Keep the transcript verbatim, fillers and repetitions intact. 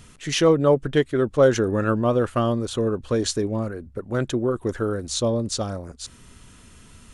She showed no particular pleasure when her mother found the sort of place they wanted, but went to work with her in sullen silence.